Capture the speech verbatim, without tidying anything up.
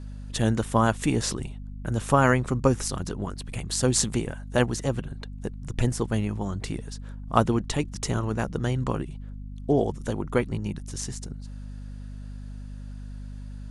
turned the fire fiercely, and the firing from both sides at once became so severe that it was evident that the Pennsylvania Volunteers either would take the town without the main body, or that they would greatly need its assistance.